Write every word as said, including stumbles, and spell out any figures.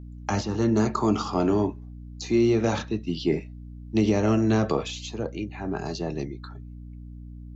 عجله نکن خانم، توی یه وقت دیگه. نگران نباش، چرا این همه عجله میکنی؟